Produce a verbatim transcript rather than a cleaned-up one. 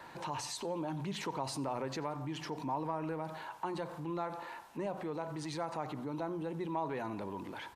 Tahsisli olmayan birçok aslında aracı var, birçok mal varlığı var. Ancak bunlar ne yapıyorlar? Biz icra takibi gönderme üzere bir mal beyanında bulundular.